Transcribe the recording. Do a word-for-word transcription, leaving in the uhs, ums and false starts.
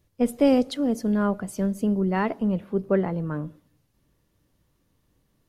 Este hecho es una ocasión singular en el fútbol alemán.